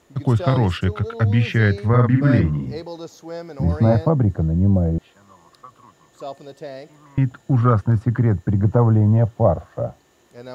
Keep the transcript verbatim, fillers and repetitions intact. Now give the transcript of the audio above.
такой хороший, как обещает в объявлении. Мясная фабрика, нанимающая новых сотрудников, имеет ужасный секрет приготовления фарша.